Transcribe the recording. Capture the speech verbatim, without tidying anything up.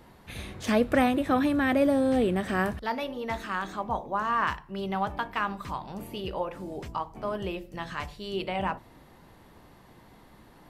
ใช้แปรงที่เขาให้มาได้เลยนะคะและในนี้นะคะเขาบอกว่ามีนวัตกรรมของ ซี โอ ทู Octo Lift นะคะที่ได้รับ